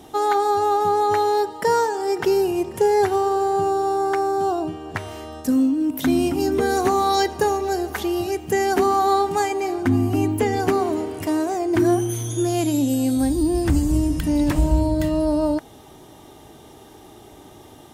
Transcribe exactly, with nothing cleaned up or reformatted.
का गीत हो तुम, प्रेम हो तुम, प्रीत हो, मन मीत हो, कान्हा मेरे मन मीत हो।